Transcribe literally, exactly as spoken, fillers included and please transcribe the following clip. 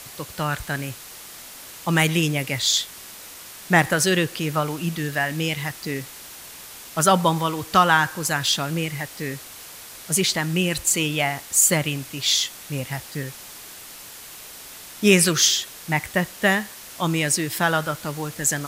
tudtok tartani, amely lényeges, mert az örökkévaló idővel mérhető, az abban való találkozással mérhető, az Isten mércéje szerint is mérhető. Jézus megtette, ami az ő feladata volt ezen